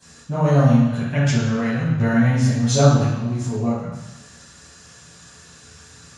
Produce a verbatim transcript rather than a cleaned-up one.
No alien could enter Nareda bearing anything resembling a lethal weapon.